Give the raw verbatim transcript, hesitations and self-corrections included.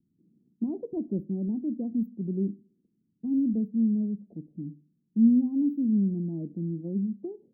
Малко по-късно едната от тях ми сподели: Ани, беше ми много скучно. Няма се жени на моето ниво и защо